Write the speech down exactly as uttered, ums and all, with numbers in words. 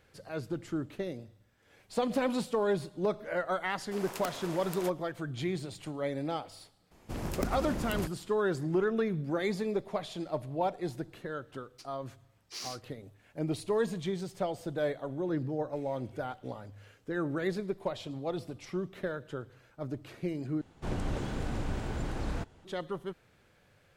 as the true king. Sometimes the stories look are asking the question, what does it look like for Jesus to reign in us? But other times the story is literally raising the question of what is the character of our king. And the stories that Jesus tells today are really more along that line. They are raising the question, what is the true character of the king who... Chapter fifteen.